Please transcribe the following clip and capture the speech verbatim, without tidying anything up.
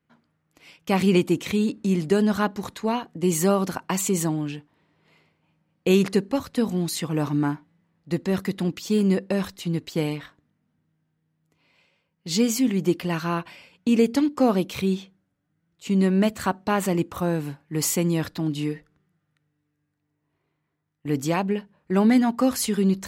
Car il est écrit, il donnera pour toi des ordres à ses anges, et ils te porteront sur leurs mains, de peur que ton pied ne heurte une pierre. » Jésus lui déclara, « Il est encore écrit, tu ne mettras pas à l'épreuve le Seigneur ton Dieu. » Le diable l'emmène encore sur une